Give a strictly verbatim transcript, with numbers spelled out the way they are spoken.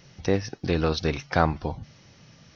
de los del campo.